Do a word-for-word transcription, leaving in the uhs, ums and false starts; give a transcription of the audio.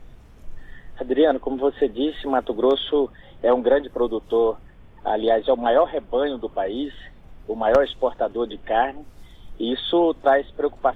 Adriano, como você disse, Mato Grosso é um grande produtor, aliás, é o maior rebanho do país, o maior exportador de carne, e isso traz preocupação